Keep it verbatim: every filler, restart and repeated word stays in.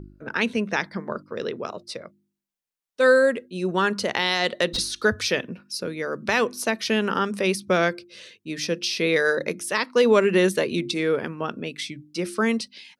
And I think that can work really well too. Third, you want to add a description. So your About section on Facebook, you should share exactly what it is that you do and what makes you different